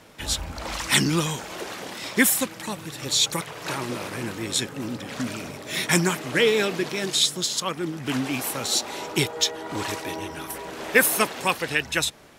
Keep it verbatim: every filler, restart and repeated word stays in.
And lo, if the prophet had struck down our enemies, it wounded me, and not railed against the Sodom beneath us, it would have been enough. If the prophet had just